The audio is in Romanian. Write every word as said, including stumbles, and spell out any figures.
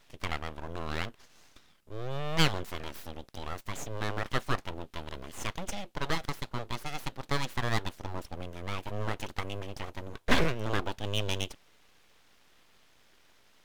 titula pentru mine. N-am înțeles subiectul ăsta și m-a marcat foarte mult pe vreme. Și atunci, probabil că se compenseze, se purta extraordinar de frumos cu mine, că nu m-a certat nimeni niciodată, nu m-a bătut nimeni nici.